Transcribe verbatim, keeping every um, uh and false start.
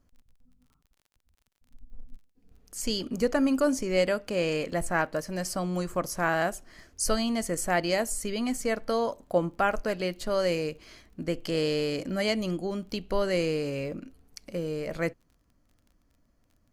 Sí, yo también considero que las adaptaciones son muy forzadas, son innecesarias. Si bien es cierto, comparto el hecho de, de que no haya ningún tipo de eh,